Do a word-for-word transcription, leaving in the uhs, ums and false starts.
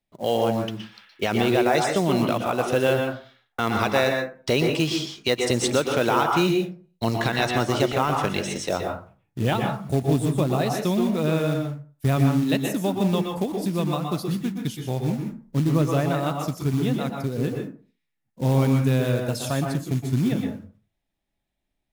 Und ja, mega Leistung und auf alle Fälle ähm, hat er, denke ich, jetzt den Slot für Lati und kann erstmal sicher planen für nächstes Jahr. Ja, apropos super Leistung, äh, wir haben letzte Woche noch kurz über Markus Liebelt gesprochen und über seine Art zu trainieren aktuell und äh, das scheint zu funktionieren.